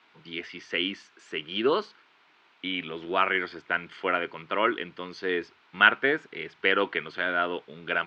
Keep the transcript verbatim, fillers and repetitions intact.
dieciséis seguidos y los Warriors están fuera de control. Entonces, martes, eh, espero que nos haya dado un gran